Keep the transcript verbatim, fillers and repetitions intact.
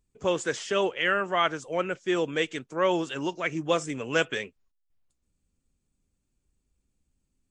post that show Aaron Rodgers on the field making throws. It looked like he wasn't even limping.